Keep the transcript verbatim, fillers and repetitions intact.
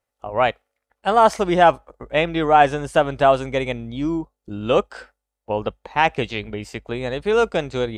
Alright, and lastly we have A M D Ryzen seven thousand getting a new look. Well, the packaging basically, and if you look into it,